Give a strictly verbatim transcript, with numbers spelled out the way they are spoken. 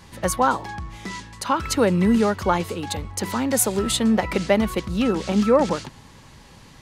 as well. Talk to a New York Life agent to find a solution that could benefit you and your work.